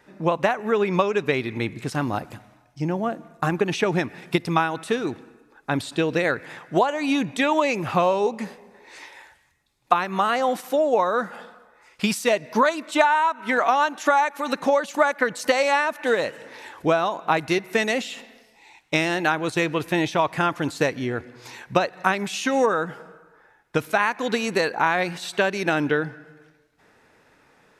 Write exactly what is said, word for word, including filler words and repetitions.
Well, that really motivated me because I'm like, you know what? I'm going to show him. Get to mile two. I'm still there. What are you doing, Hogue? By mile four, he said, great job. You're on track for the course record. Stay after it. Well, I did finish, and I was able to finish all conference that year. But I'm sure the faculty that I studied under